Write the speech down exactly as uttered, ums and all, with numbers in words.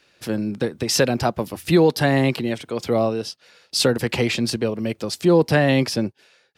and they sit on top of a fuel tank, and you have to go through all this certifications to be able to make those fuel tanks. And